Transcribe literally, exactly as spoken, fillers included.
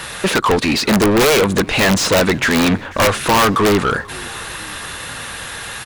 difficulties in the way of the Pan-Slavic dream are far graver.